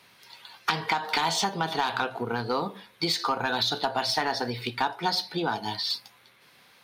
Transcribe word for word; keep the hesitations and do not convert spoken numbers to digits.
En cap cas s'admetrà que el corredor discórrega sota parcel·les edificables privades.